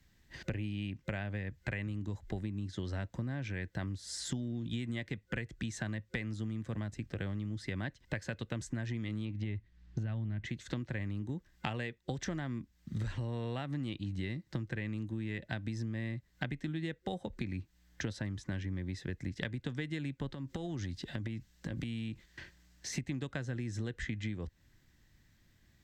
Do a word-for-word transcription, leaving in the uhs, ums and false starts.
pri práve tréningoch povinných zo zákona, že tam sú je nejaké predpísané penzum informácií, ktoré oni musia mať, tak sa to tam snažíme niekde zaunačiť v tom tréningu. Ale o čo nám hlavne ide v tom tréningu je, aby sme, aby tí ľudia pochopili, čo sa im snažíme vysvetliť, aby to vedeli potom použiť, aby, aby si tým dokázali zlepšiť život.